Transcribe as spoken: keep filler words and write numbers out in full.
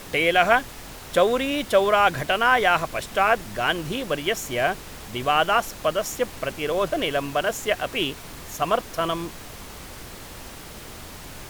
पटेलः चौरीचौराघटनायाः पश्चात् गान्धीवर्यस्य विवादास्पदस्य प्रतिरोधनिलम्बनस्य अपि समर्थनम्